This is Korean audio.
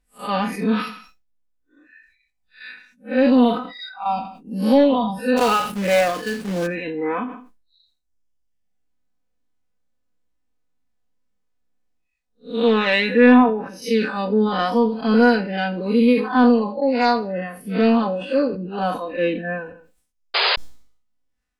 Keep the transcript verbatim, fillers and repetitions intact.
아이고, 그리고 아, 무언가 없을 것 같은데 어쩔지 모르겠네요. 어, 애들하고 같이 가고 나서부터는 그냥 놀이기구 타는 거 포기하고 그냥 구경하고 쭉 놀아서 저희는.